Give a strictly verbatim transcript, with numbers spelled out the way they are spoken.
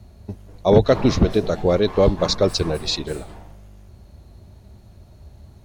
Abokatuz betetako aretoan bazkaltzen ari zirela.